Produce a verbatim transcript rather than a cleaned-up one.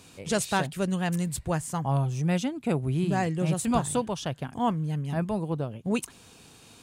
J'espère qu'il va nous ramener du poisson. Oh, j'imagine que oui. Ben, là, un petit morceau pour chacun. Oh, miam, miam. Un bon gros doré. Oui.